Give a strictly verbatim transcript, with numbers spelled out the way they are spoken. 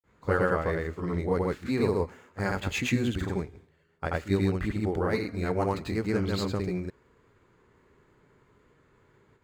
clarify for me what I feel I have to choose between. I feel when people write me, I want to give them something